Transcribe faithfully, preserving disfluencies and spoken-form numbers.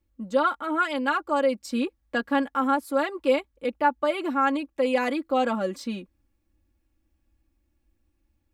जँ अहाँ एना करैत छी तखन अहाँ स्वयंकेँ एकटा पैघ हानिक तैयारी कऽ रहल छी।